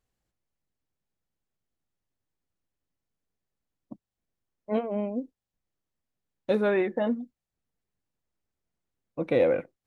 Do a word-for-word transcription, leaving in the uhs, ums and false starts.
Mm, eso dicen. Ok, a ver.